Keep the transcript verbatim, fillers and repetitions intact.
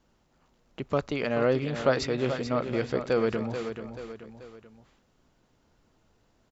Departing and arriving flight schedules will not be affected by the move